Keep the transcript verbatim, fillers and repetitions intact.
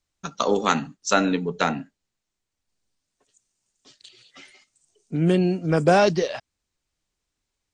Tauhan, sanlibutan. من مبادئ